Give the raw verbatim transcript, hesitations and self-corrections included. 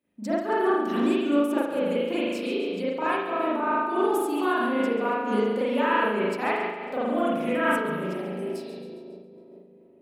जखन हम धनिक लोकसभकेँ देखैत छी जे पाइ कमेबाक कोनो सीमा धरि जेबाक लेल तैयार रहैत छथि तऽ मोन घृणासँ भरि जाइत अछि।